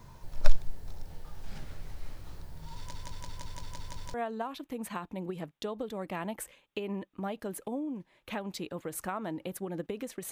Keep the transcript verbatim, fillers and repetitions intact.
There are a lot of things happening. We have doubled organics in Michael's own county of Roscommon. It's one of the biggest